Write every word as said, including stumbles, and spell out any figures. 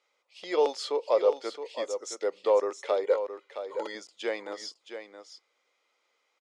He also he adopted also his adopted stepdaughter Kyra, who is Jaina's